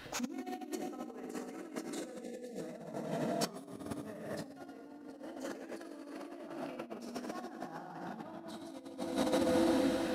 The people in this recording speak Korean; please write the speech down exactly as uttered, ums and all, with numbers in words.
국민재산부에 자료를 제출해야 되잖아요. 네, 정당 내부문제는 자율적으로 회의를 맡기는 것이 타당하다. 이런 취지의